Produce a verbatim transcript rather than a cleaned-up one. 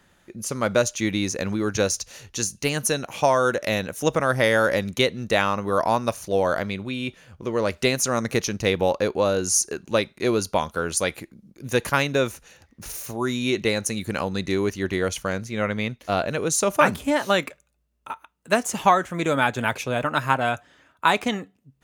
some of my best Judies, and we were just just dancing hard and flipping our hair and getting down. We were on the floor. I mean, we were like dancing around the kitchen table. It was like it was bonkers. Like the kind of free dancing you can only do with your dearest friends. You know what I mean? Uh, and it was so fun. I can't like. Uh, that's hard for me to imagine. Actually, I don't know how to. I can